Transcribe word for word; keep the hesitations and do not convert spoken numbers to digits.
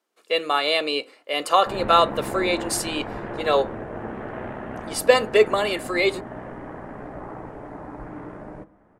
in Miami, and talking about the free agency, you know, you spend big money in free agency.